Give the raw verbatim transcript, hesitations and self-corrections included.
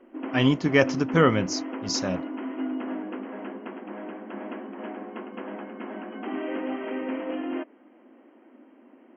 I need to get to the pyramids, he said.